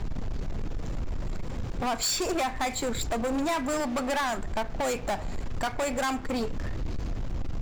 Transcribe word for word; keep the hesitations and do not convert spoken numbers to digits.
Вообще я хочу, чтобы у меня был бэкграунд какой-то, какой гран-при.